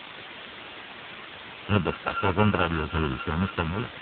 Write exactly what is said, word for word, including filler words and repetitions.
Redacta Alejandra Radio Televisión Española.